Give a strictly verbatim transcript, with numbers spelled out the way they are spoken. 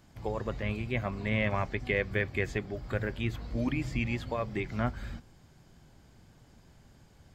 और बताएंगे कि हमने वहाँ पे कैब वैब कैसे बुक कर रखी। इस पूरी सीरीज़ को आप देखना।